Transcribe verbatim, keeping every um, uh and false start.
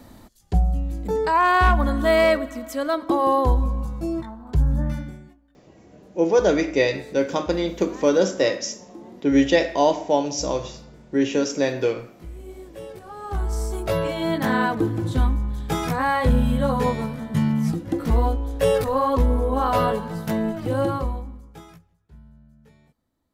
And I wanna lay with you till I'm old. Over the weekend, the company took further steps to reject all forms of racial slander. I would jump right over to cold, cold waters for you.